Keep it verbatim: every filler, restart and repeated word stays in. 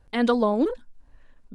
And alone?